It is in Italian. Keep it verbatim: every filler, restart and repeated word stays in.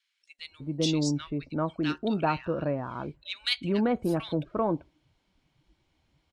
di denuncis, no? Quindi un dato reale. Gli umetin a confronto